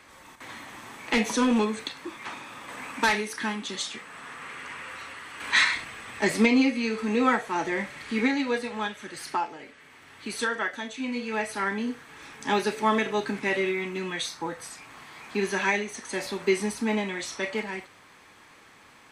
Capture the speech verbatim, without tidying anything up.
and so moved by his kind gesture. As many of you who knew our father, he really wasn't one for the spotlight. He served our country in the U S Army and was a formidable competitor in numerous sports. He was a highly successful businessman and a respected high